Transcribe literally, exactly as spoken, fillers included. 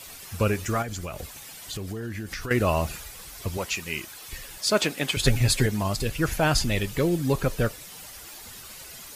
but it drives well. So where's your trade-off of what you need? Such an interesting history of Mazda. If you're fascinated, go look up their